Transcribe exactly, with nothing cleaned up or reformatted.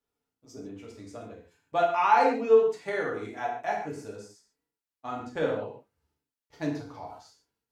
It's an interesting Sunday. But I will tarry at Ephesus until Pentecost.